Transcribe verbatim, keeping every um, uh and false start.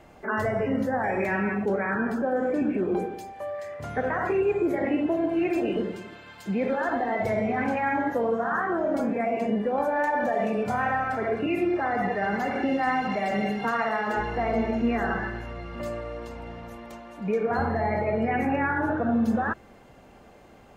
ada juga yang kurang setuju. Tetapi tidak dipungkiri, Girlada dan Yang-Yang selalu menjadi idola bagi para pecinta drama Cina dan para fansnya. Girlada dan Yang-Yang kembali